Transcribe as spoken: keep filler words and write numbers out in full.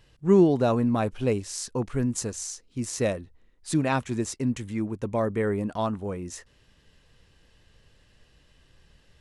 "Rule thou in my place, O princess," he said, soon after this interview with the barbarian envoys.